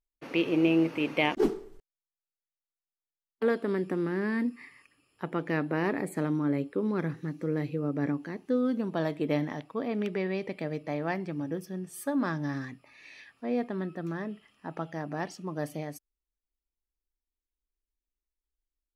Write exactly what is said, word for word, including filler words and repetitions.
tapi ini tidak. Halo teman-teman, apa kabar? Assalamualaikum warahmatullahi wabarakatuh. Jumpa lagi dengan aku Emi B W T K W Taiwan, Jemaah Dusun Semangat. Oh ya teman-teman, apa kabar? Semoga sehat.